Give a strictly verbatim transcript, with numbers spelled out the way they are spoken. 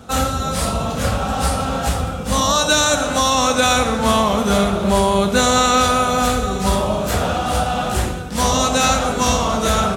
مادر مادر مادر مادر